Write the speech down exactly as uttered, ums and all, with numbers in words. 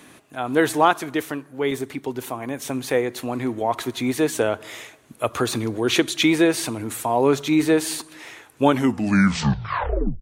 Um, there's lots of different ways that people define it. Some say it's one who walks with Jesus, uh, a person who worships Jesus, someone who follows Jesus, one who believes in